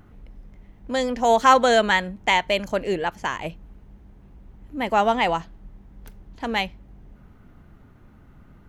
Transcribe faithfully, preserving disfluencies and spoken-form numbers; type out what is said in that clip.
มึงโทรเข้าเบอร์มันแต่เป็นคนอื่นรับสายหมายความว่าไงวะทำไม